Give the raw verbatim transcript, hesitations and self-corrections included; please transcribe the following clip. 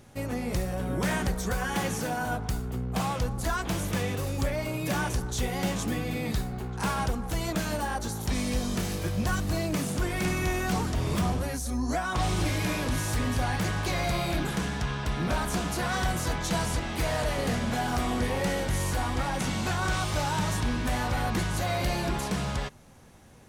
In the air, when it dries up, all the darkness fade away. Does it change me? I don't think that I just feel that nothing is real. All this around me seems like a game, but sometimes I just forget it about it. Sunrise above us will never be tamed.